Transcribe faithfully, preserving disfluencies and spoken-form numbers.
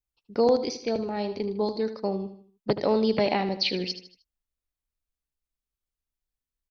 Gold is still mined in Boulder Cove, but only by amateurs.